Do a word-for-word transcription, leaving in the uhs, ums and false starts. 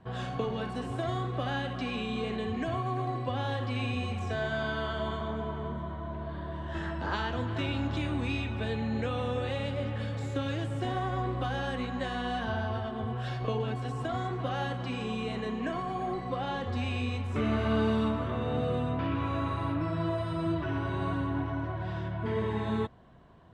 But what's a somebody in a nobody town? I don't think you even know it, so you're somebody now. But what's a somebody in a nobody town?